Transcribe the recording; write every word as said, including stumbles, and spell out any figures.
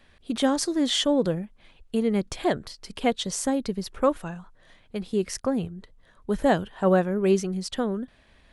He jostled his shoulder in an attempt to catch a sight of his profile, and he exclaimed, without, however, raising his tone,